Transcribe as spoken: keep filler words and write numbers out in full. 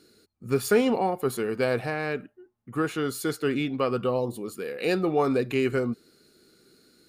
The same officer that had Grisha's sister eaten by the dogs was there, and the one that gave him